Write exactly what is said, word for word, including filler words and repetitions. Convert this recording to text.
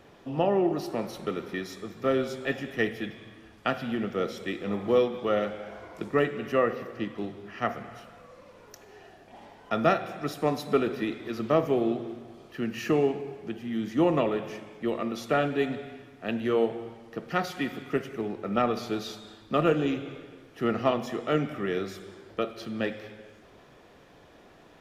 Moral responsibilities of those educated at a university in a world where the great majority of people haven't. And that responsibility is above all to ensure that you use your knowledge, your understanding and your capacity for critical analysis not only to enhance your own careers but to make